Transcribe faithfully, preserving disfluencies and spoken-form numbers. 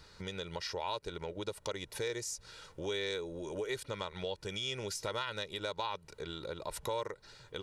من المشروعات اللي موجودة في قرية فارس، ووقفنا مع المواطنين واستمعنا إلى بعض الأفكار